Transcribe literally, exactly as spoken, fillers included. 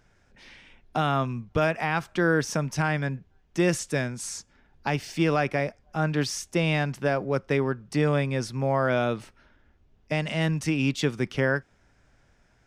Um, but after some time and distance, I feel like I understand that what they were doing is more of an end to each of the characters.